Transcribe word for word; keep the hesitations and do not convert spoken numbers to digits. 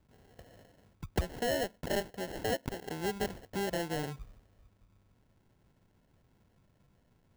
Поселок Красный Сахар, Выборгский район.